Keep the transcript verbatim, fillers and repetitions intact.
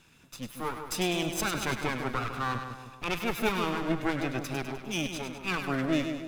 T fourteen, soundcheck denver dot com. And if you're feeling what we bring to the table each and every week,